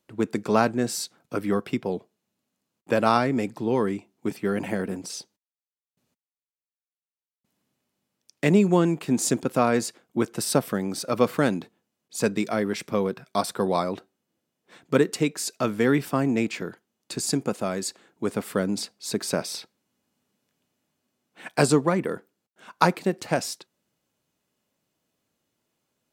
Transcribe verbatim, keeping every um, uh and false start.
with the gladness of your people, that I may glory with your inheritance. Anyone can sympathize with the sufferings of a friend, said the Irish poet Oscar Wilde, but it takes a very fine nature to sympathize with a friend's success. As a writer, I can attest